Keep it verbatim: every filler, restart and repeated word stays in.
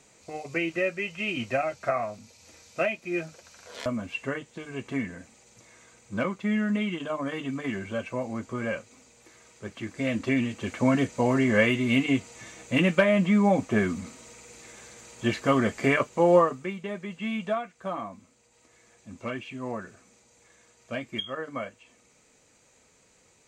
for B W G dot com. Thank you. Coming straight through the tuner. No tuner needed on eighty meters, that's what we put up. But you can tune it to twenty, forty, or eighty, any, any band you want to. Just go to K F four B W G dot com and place your order. Thank you very much.